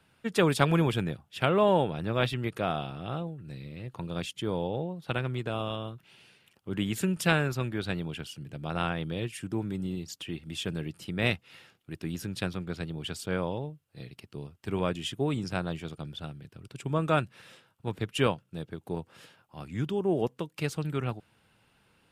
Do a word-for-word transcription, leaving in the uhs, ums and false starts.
실제 우리 장모님 오셨네요. 샬롬, 안녕하십니까? 네, 건강하시죠? 사랑합니다. 우리 이승찬 선교사님 오셨습니다. 마나임의 주도 미니스트리 미셔너리 팀에 우리 또 이승찬 선교사님 오셨어요. 네, 이렇게 또 들어와 주시고 인사 나눠주셔서 감사합니다. 우리 또 조만간 한번 뵙죠. 네, 뵙고 어, 유도로 어떻게 선교를 하고